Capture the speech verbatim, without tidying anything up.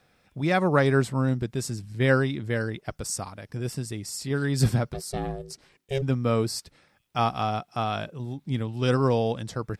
We have a writer's room, but this is very, very episodic. This is a series of episodes in the most, uh, uh, uh, you know, literal interpret